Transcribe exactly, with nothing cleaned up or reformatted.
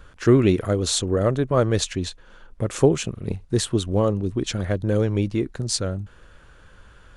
Truly, I was surrounded by mysteries, but fortunately this was one with which I had no immediate concern.